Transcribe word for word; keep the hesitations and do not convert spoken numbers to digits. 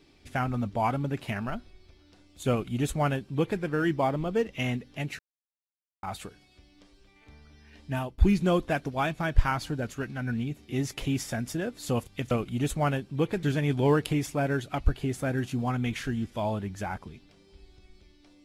found on the bottom of the camera. So you just want to look at the very bottom of it and enter the password. Now, please note that the Wi-Fi password that's written underneath is case sensitive. So if, if you just want to look at if there's any lowercase letters, uppercase letters, you want to make sure you follow it exactly.